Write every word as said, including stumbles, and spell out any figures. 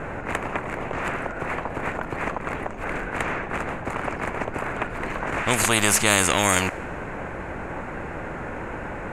Hopefully this guy is armed.